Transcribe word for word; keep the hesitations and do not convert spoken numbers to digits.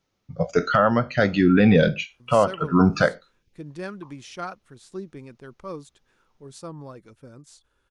of the Karma-Kagyu lineage taught at Rumtek. Condemned to be shot for sleeping at their post or some like offense.